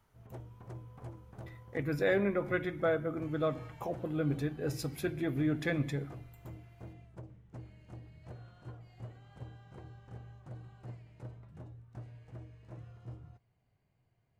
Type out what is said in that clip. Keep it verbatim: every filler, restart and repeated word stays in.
It was owned and operated by Bougainville Copper Limited, a subsidiary of Rio Tinto.